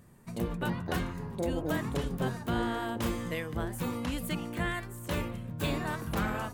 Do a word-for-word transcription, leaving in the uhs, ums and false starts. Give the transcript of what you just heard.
Dooba dooba ba. There was a music concert in a far off